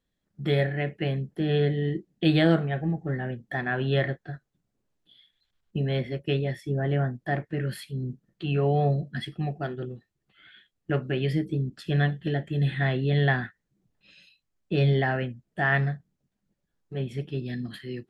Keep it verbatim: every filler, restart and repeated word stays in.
De repente él- ella dormía como con la ventana abierta y me dice que ella se iba a levantar, pero sintió, así como cuando los, los vellos se te enchinan, que la tienes ahí en la, en la ventana. Me dice que ella no se dio